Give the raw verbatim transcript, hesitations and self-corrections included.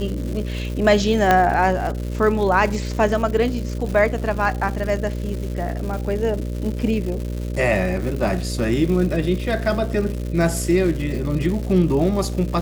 imagina a, a formular, fazer uma grande descoberta atrava, através da física, uma coisa incrível. É, é verdade, isso aí a gente acaba tendo que nascer, eu não digo com dom, mas com